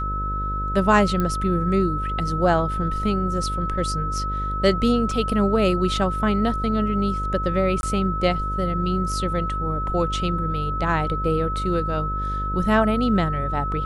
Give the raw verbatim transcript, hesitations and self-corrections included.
The visor must be removed, as well from things as from persons, that being taken away we shall find nothing underneath but the very same death that a mean servant or a poor chambermaid died a day or two ago, without any manner of apprehension.